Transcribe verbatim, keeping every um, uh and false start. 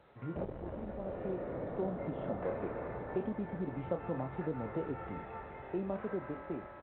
Stone fish সম্পর্কে। এটি পৃথিবীর বিষাক্ত মাছেদের মধ্যে একটি। এই মাছেদের দেখতে